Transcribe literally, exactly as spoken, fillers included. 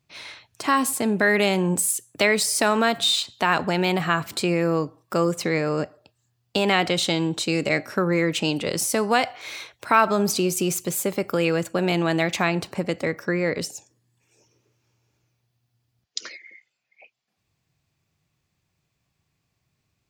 Tasks and burdens. There's so much that women have to go through in addition to their career changes. So what problems do you see specifically with women when they're trying to pivot their careers?